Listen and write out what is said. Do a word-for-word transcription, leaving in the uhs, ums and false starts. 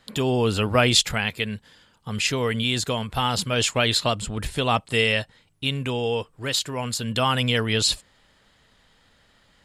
doors, a racetrack, and I'm sure in years gone past, most race clubs would fill up their indoor restaurants and dining areas